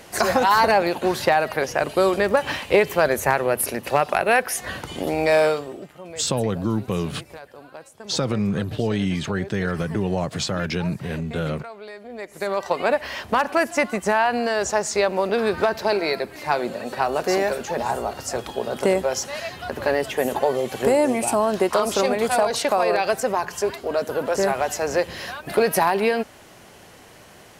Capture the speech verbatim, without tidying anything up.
არავის ყურში არაფერს არ გვეუბნება, ერთმანეთს არ ვაცლით ლაპარაკს. Solid group of seven employees right there that do a lot for Sargent and uh მართლაც ცეთი ძალიან სასიამოვნო ვათვალიერებთ თავიდან ქალაქს, იმიტომ ჩვენ არ ვაქცევთ ყურადღებას, რადგან ეს ჩვენი ყოველდღიური. მე მნიშვნელოვანი დეტალს რომელიც აქვს, ხო, რაღაცა ვაქცევთ ყურადღებას რაღაცაზე. თქვენ ძალიან